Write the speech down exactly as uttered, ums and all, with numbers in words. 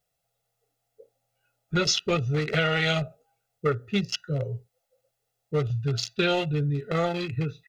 This was the area where Pisco was distilled in the early history